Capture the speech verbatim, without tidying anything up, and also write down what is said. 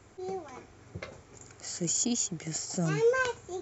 соси себе сам